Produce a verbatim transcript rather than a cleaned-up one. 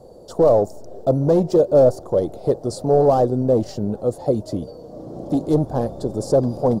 twelfth, a major earthquake hit the small island nation of Haiti. The impact of the seven point